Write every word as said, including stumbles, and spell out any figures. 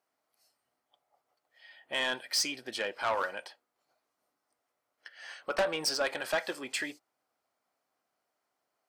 and exceed the J power in it. What that means is I can effectively treat